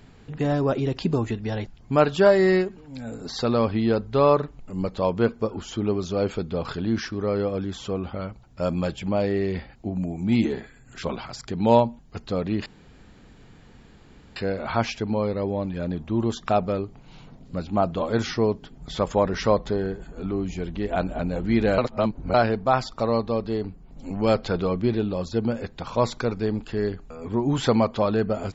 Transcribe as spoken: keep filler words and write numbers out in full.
و ایرکی به وجود بیارید. مرجع صلاحیت دار مطابق به اصول وظایف داخلی شورای عالی صلح مجمع عمومی صلح است که ما به تاریخ هشت ماه روان یعنی دو روز قبل مجمع دایر شد. سفارشات لوی جرگه عنعنوی را راه بحث قرار دادیم و تدابیر لازم اتخاذ کردیم که رؤوس مطالب از